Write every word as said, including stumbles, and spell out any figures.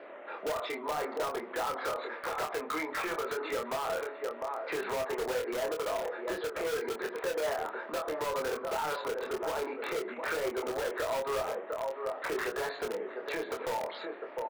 Watching mind-numbing dancers cut up in green tubers into your mouth. Tears rotting away at the end of it all, disappearing into thin air, nothing more than an embarrassment to the whiny kid you trained on the way to Alderaan. Choose your destiny, choose the force.